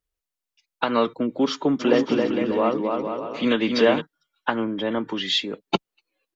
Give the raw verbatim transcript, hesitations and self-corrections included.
En el concurs complet individual finalitzà en onzena posició.